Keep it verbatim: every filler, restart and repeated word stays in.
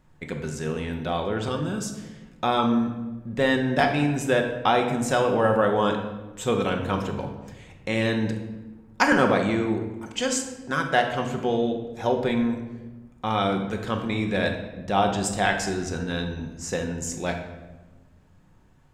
make a bazillion dollars on this, um, then that means that I can sell it wherever I want so that I'm comfortable. And I don't know about you, I'm just not that comfortable helping uh, the company that dodges taxes and then sends like